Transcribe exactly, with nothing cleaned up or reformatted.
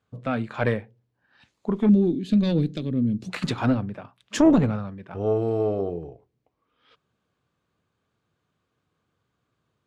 이 가래 그렇게 뭐 생각하고 했다 그러면 폭행죄 가능합니다. 충분히 가능합니다. 오.